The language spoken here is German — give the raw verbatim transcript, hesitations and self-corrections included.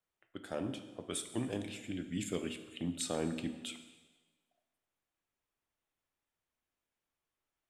Bekannt, ob es unendlich viele Wieferich-Primzahlen gibt.